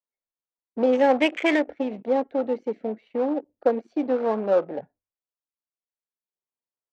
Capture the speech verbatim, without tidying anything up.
Mais un décret le prive bientôt de ses fonctions, comme ci-devant nobles.